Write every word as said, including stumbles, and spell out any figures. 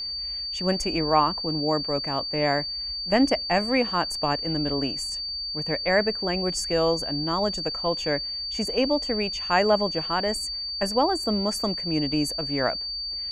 She went to Iraq when war broke out there, then to every hotspot in the Middle East. With her Arabic language skills and knowledge of the culture, she's able to reach high-level jihadists as well as the Muslim communities of Europe.